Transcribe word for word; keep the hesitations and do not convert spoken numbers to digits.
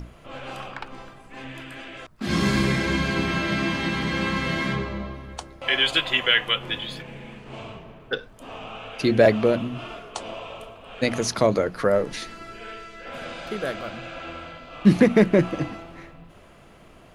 Hey, there's the teabag button. Did you see? Teabag button. I think that's called a crouch. Teabag button.